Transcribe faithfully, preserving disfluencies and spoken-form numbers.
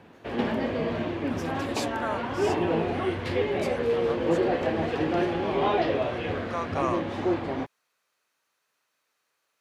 물가가